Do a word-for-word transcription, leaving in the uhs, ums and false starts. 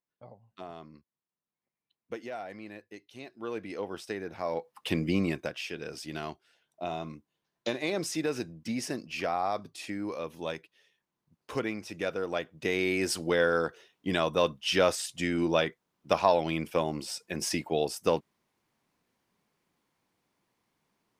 Oh. Um, but yeah, I mean, it, it can't really be overstated how convenient that shit is, you know? Um, and A M C does a decent job too of like putting together like days where, you know, they'll just do like the Halloween films and sequels. They'll